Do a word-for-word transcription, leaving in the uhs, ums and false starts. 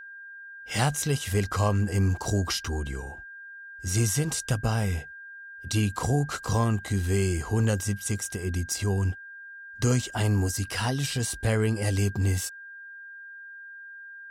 Herzlich willkommen im Krug-Studio. Sie sind dabei, die Krug Grand Cuvée hundertsiebzigste Edition durch ein musikalisches Pairing-Erlebnis